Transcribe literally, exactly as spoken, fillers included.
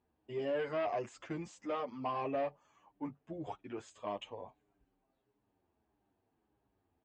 Karriere als Künstler, Maler und Buchillustrator.